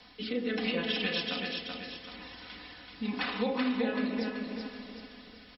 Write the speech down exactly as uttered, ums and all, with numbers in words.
Ich hätte Bücher, Schwester. Die Gruppen werden